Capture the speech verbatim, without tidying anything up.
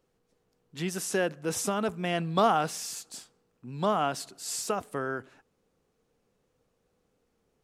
Jesus said, the Son of Man must, must suffer